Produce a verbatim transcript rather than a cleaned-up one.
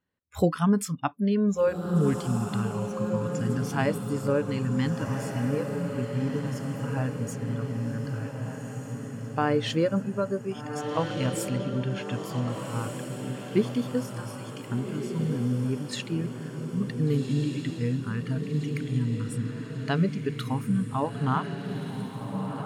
Programme zum Abnehmen sollten multimodal aufgebaut sein. Das heißt, sie sollten Elemente aus Ernährung, Bewegungs- und Verhaltensänderungen enthalten. Bei schwerem Übergewicht ist auch ärztliche Unterstützung gefragt. Wichtig ist, dass sich die Anpassungen im Lebensstil gut in den individuellen Alltag integrieren lassen, damit die Betroffenen auch nach